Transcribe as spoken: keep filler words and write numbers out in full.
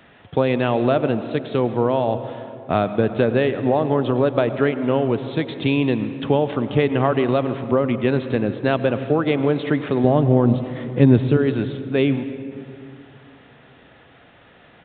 playing now eleven and six overall. Uh, but uh, they Longhorns are led by Drayton Knoll with sixteen and twelve from Caden Hardy, eleven from Brody Denniston. It's now been a four-game win streak for the Longhorns in the series as they